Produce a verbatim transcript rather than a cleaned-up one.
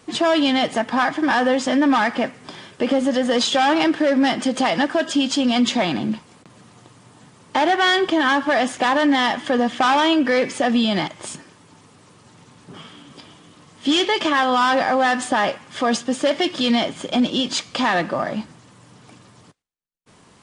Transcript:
control units apart from others in the market because it is a strong improvement to technical teaching and training. Edibon can offer a SCADA net for the following groups of units. View the catalog or website for specific units in each category.